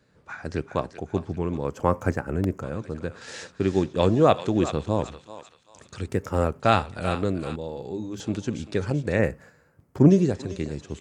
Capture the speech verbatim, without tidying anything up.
봐야 될 것 같고 그 부분은 뭐 정확하지 않으니까요. 그런데 그리고 연휴 앞두고 있어서 그렇게 강할까라는 뭐 의심도 좀 있긴 한데 분위기 자체는 굉장히 좋습니다.